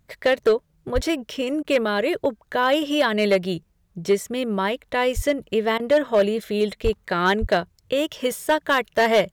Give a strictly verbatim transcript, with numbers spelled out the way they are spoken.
कर तो मुझे घिन के मारे उबकाई ही आने लगी, जिसमें माइक टायसन इवैंडर होलीफ़ील्ड के कान का एक हिस्सा काटता है।